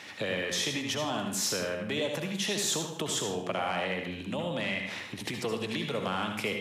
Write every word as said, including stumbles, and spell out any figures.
Eh, Shelley Jones, Beatrice Sottosopra è il nome, il titolo del libro, ma anche